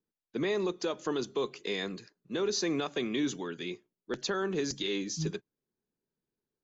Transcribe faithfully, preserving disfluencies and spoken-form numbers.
The man looked up from his book and, noticing nothing newsworthy, returned his gaze to the